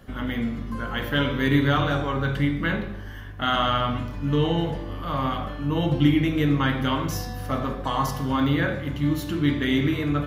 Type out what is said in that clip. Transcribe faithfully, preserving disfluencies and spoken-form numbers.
I mean, I felt very well about the treatment. Um, no, uh, no bleeding in my gums for the past one year. It used to be daily in the